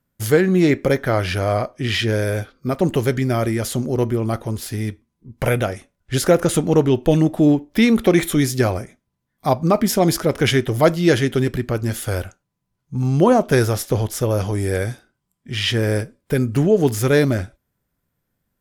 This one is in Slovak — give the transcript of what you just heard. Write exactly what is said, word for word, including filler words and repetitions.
Veľmi jej prekáža, že na tomto webinári ja som urobil na konci predaj. Že skrátka som urobil ponuku tým, ktorí chcú ísť ďalej. A napísala mi skrátka, že jej to vadí a že jej to neprípadne fér. Moja téza z toho celého je, že ten dôvod zrejme